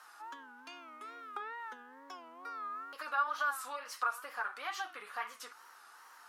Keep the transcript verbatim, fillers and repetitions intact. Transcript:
И когда вы уже освоились в простых арпеджио, переходите